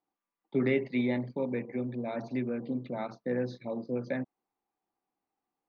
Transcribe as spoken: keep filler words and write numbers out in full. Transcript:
Today, three and four bedrooms, largely working class terrace houses and